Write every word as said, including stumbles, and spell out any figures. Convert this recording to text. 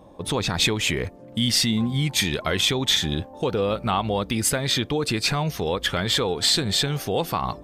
坐下修学，一心依止而修持，获得南无第三世多杰羌佛传授甚深佛法